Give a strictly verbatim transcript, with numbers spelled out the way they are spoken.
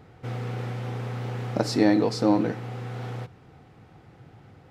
That's the angle cylinder.